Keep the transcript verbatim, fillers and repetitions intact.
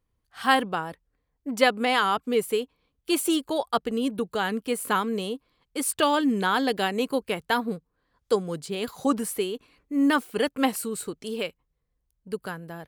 ہر بار جب میں آپ میں سے کسی کو اپنی دکان کے سامنے اسٹال نہ لگانے کو کہتا ہوں تو مجھے خود سے نفرت محسوس ہوتی ہے۔ (دکاندار)